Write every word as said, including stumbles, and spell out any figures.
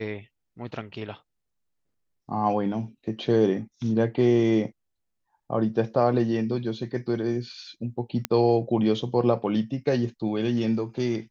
Sí, muy tranquila. Ah, bueno, qué chévere. Mira que ahorita estaba leyendo, yo sé que tú eres un poquito curioso por la política y estuve leyendo que